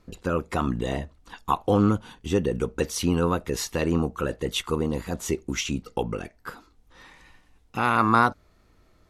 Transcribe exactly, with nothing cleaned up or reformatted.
ptal, kam jde, a on, že jde do Pecínova ke starému Kletečkovi nechat si ušít oblek. A má